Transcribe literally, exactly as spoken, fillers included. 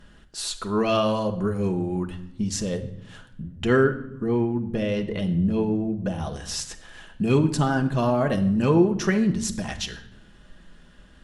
"Scrub road," he said. "Dirt road bed and no ballast. No time card and no train dispatcher."